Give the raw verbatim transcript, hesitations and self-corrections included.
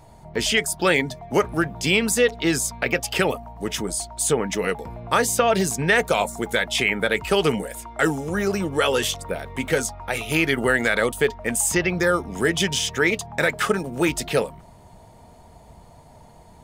As she explained, what redeems it is I get to kill him, which was so enjoyable. I sawed his neck off with that chain that I killed him with. I really relished that because I hated wearing that outfit and sitting there rigid straight, and I couldn't wait to kill him.